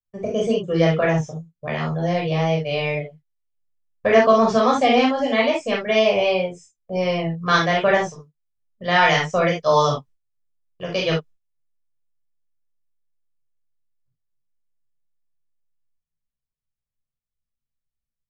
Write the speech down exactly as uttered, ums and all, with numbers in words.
Antes que se incluya el corazón, ¿verdad? Uno debería de ver. Pero como somos seres emocionales, siempre es, eh, manda el corazón, la verdad, sobre todo. Lo que yo,